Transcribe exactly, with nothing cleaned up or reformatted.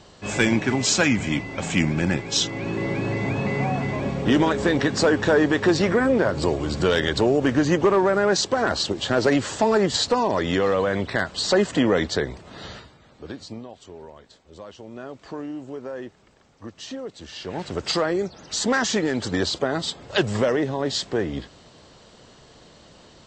Think it'll save you a few minutes. You might think it's okay because your granddad's always doing it, or because you've got a Renault Espace, which has a five-star Euro N C A P safety rating. But it's not all right, as I shall now prove with a gratuitous shot of a train smashing into the Espace at very high speed.